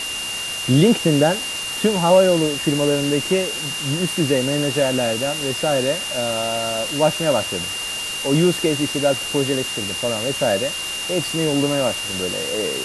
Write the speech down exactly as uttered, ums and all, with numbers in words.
LinkedIn'den tüm havayolu firmalarındaki üst düzey menajerlerden vesaire e, ulaşmaya başladım. O use case'i işte biraz projeleştirdim falan vesaire. Hepsini yollamaya başladım böyle. E,